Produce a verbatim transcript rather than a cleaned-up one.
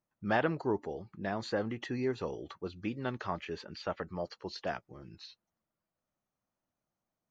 Madame Groupil, now seventy-two years old, was beaten unconscious and suffered multiple stab wounds.